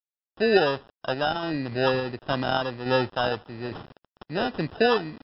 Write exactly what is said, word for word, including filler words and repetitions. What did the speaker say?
for allowing the boiler to come out of the low fire position. And that's important